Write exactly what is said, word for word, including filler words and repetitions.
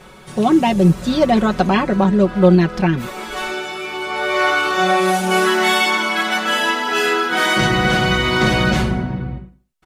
ព័ន្ធដែលបញ្ជាដោយរដ្ឋបាលរបស់លោក Donald Trump